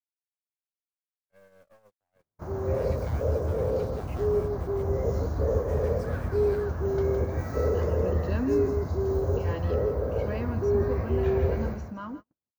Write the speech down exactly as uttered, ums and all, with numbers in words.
أنا في الجيم يعني شوية مكسوفة أقولك على اللي أنا بسمعه